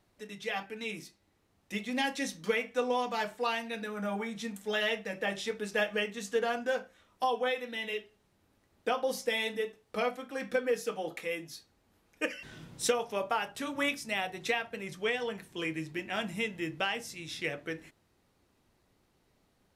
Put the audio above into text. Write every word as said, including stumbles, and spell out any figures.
to the Japanese. Did you not just break the law by flying under a Norwegian flag that that ship is not registered under? Oh, wait a minute. Double standard. Perfectly permissible, kids. So for about two weeks now, the Japanese whaling fleet has been unhindered by Sea Shepherd.